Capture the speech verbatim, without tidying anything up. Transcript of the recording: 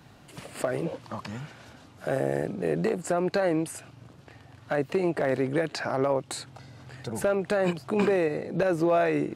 fine. Okay. And uh, Dave, sometimes I think I regret a lot. True. Sometimes, kumbe, that's why